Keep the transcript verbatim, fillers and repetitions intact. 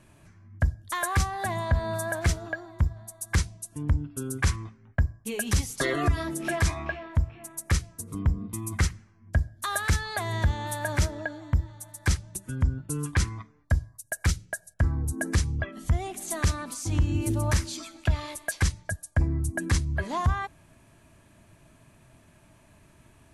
You used to rock, our love. I think it's time to see for what you got. Well, I